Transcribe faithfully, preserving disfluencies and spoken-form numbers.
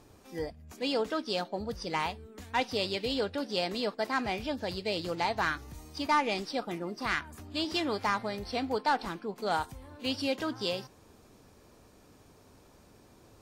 子，唯有周姐红不起来，而且也唯有周姐没有和他们任何一位有来往，其他人却很融洽。林心如大婚全部到场祝贺，唯缺周姐